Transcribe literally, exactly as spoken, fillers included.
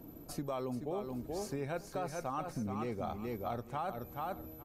वालों को सेहत का साथ मिलेगा, अर्थात अर्थात